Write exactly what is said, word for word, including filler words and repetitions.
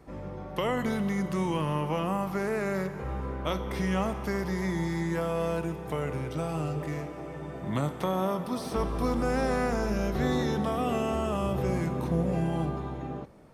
पढ़नी दुआवां वे अखियां तेरी यार पढ़ लांगे। मैं तब सपने भी ना